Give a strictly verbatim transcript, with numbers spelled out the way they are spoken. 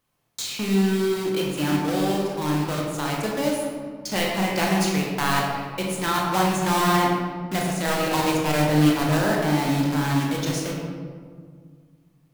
two examples on both sides of this to kind of demonstrate that it's not, one's not necessarily always better than the other, and um, it just, it